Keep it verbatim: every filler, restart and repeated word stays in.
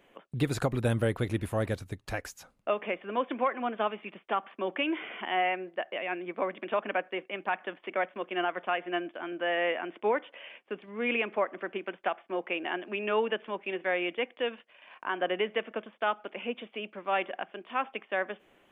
Give us a couple of them very quickly before I get to the text. Okay, so the most important one is obviously to stop smoking. Um, and you've already been talking about the impact of cigarette smoking on advertising and and, the, and sport. So it's really important for people to stop smoking. And we know that smoking is very addictive and that it is difficult to stop, but the H S E provide a fantastic service